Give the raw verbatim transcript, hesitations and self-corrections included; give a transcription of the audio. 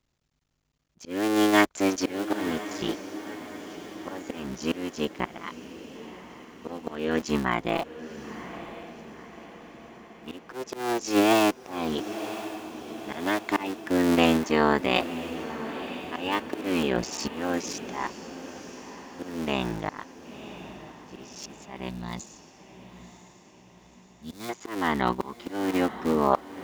じゅうにがつじゅうごにちごぜんじゅうじからごごよじまで陸上自衛隊ななかい訓練場で火薬類を使用した訓練が実施されます。皆様のご協力を